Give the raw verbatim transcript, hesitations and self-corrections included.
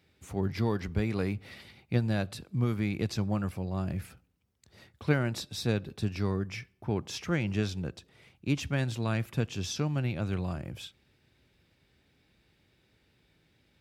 for George Bailey in that movie, It's a Wonderful Life. Clarence said to George, quote, "Strange, isn't it? Each man's life touches so many other lives."